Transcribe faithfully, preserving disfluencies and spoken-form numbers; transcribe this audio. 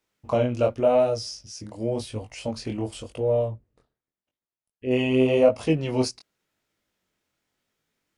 Quand même de la place, c'est gros sur, tu sens que c'est lourd sur toi. Et après, niveau